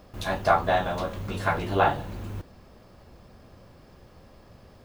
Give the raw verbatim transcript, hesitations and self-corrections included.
จำได้ไหมว่ามีครั้งที่เท่าไหร่